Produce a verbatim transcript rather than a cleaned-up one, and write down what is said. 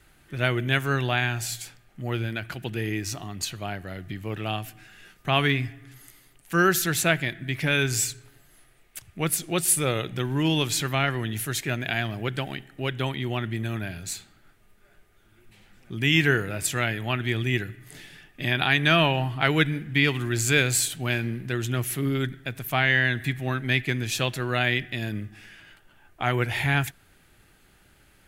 that I would never last more than a couple days on Survivor. I would be voted off probably first or second, because what's what's the, the rule of Survivor when you first get on the island? What don't what don't you want to be known as? Leader. That's right. You want to be a leader. And I know I wouldn't be able to resist when there was no food at the fire and people weren't making the shelter right, and I would have